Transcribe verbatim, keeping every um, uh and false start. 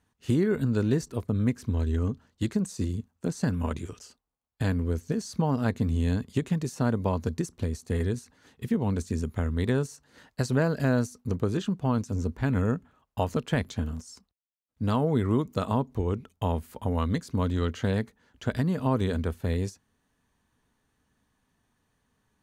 Here in the list of the mix module, you can see the send modules. And with this small icon here, you can decide about the display status if you want to see the parameters, as well as the position points in the panel of the track channels. Now we route the output of our mix module track to any audio interface